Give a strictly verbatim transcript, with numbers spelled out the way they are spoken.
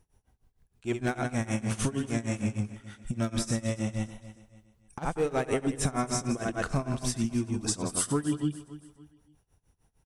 giving out game, free game, you know what I'm saying? I feel like every time somebody comes to you with some free,